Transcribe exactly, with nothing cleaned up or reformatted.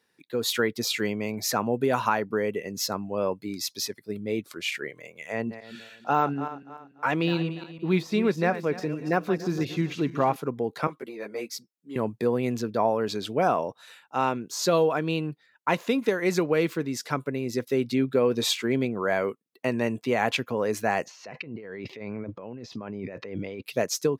go straight to streaming. Some will be a hybrid, and some will be specifically made for streaming. And um, I mean, we've seen with Netflix, and Netflix is a hugely profitable company that makes, you know, billions of dollars as well. Um, so, I mean, I think there is a way for these companies, if they do go the streaming route, and then theatrical is that secondary thing, the bonus money that they make, that still